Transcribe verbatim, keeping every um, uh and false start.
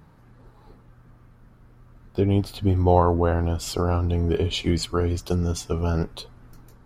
There needs to be more awareness surrounding the issues raised in this event.